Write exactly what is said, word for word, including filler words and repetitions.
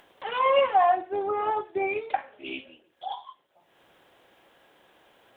I have the world, baby.